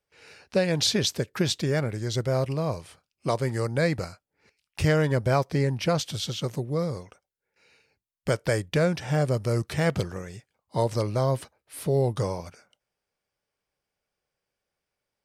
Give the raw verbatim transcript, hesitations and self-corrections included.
They insist that Christianity is about love, loving your neighbour, caring about the injustices of the world. But they don't have a vocabulary of the love for God.